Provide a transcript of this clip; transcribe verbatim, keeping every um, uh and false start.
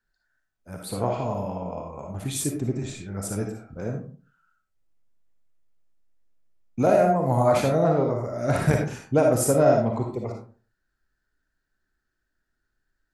بصراحة مفيش ست بيت غسلتها، فاهم؟ لا يا عم، ما هو عشان انا لا بس انا ما كنت بخ...